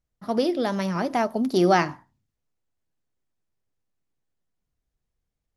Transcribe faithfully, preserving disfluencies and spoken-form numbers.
Không biết là mày hỏi tao cũng chịu à?